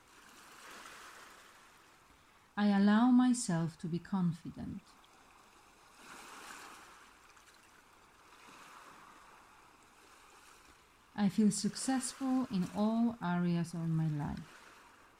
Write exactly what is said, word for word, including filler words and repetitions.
I allow myself to be confident. I feel successful in all areas of my life.